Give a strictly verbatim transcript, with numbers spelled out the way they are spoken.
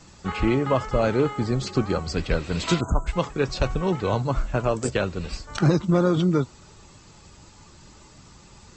ki vaxt ayırıb bizim studiyamıza gəldiniz. Düzdür, tapışmaq biraz çətin oldu, amma hər halda gəldiniz. Evet, mən özüm də